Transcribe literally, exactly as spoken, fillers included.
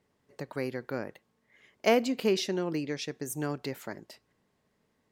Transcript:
the greater good. Educational leadership is no different.